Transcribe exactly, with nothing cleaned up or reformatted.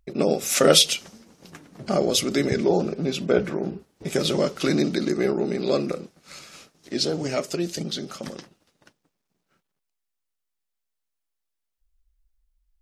You know, first, I was with him alone in his bedroom because they were cleaning the living room in London. He said, we have three things in common.